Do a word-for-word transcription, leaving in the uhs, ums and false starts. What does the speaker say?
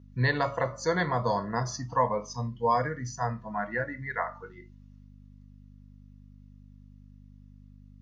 Nella frazione Madonna si trova il santuario di Santa Maria dei Miracoli.